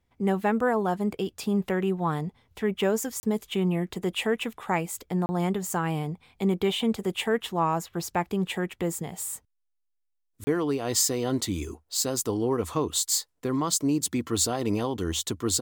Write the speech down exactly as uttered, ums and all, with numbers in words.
November eleventh, eighteen thirty-one, through Joseph Smith Junior to the Church of Christ in the Land of Zion, in addition to the church laws respecting church business. Verily I say unto you, says the Lord of hosts, there must needs be presiding elders to preside